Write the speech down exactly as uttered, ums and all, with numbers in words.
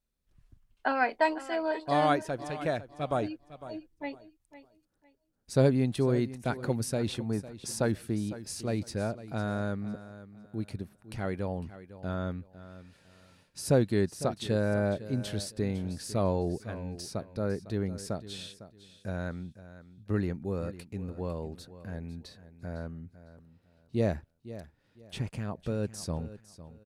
All right. Thanks so much. Dan. All right, Sophie. Take care. Bye-bye. Bye-bye. Bye. So I hope you enjoyed that conversation with Sophie Slater. Um, we could have carried on. Um, so good, such a interesting soul, and su do doing such um, brilliant work in the world. And um, yeah, check out Birdsong.